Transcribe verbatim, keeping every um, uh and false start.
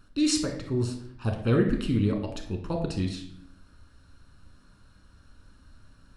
These spectacles had very peculiar optical properties.